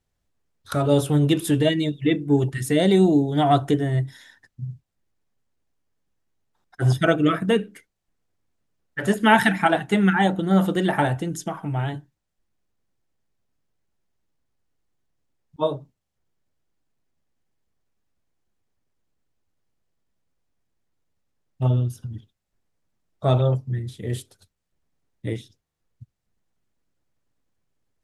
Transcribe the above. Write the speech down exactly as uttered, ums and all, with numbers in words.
خلاص، ونجيب سوداني ولب والتسالي ونقعد كده. هتتفرج لوحدك؟ هتسمع اخر حلقتين معايا؟ كنا انا فاضل لي حلقتين تسمعهم معايا. اه. خلاص ماشي. خلاص ماشي قشطة. قشطة.